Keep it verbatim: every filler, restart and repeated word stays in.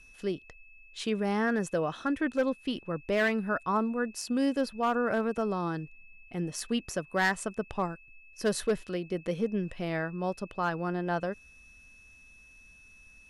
fleet. She ran as though a hundred little feet were bearing her onward, smooth as water over the lawn and the sweeps of grass of the park. So swiftly did the hidden pair multiply one another